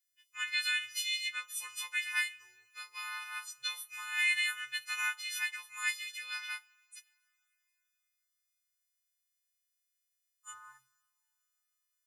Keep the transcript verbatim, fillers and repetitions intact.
มันก็จะมีที่ที่แบบคนเขาไปถ่ายรูปแบบว่าดอกไม้นะครับมันเป็นตลาดที่ขายดอกไม้เยอะๆครับ